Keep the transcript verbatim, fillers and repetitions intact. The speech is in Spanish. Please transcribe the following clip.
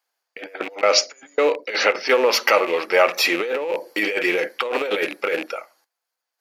En el monasterio ejerció los cargos de archivero y de director de la imprenta.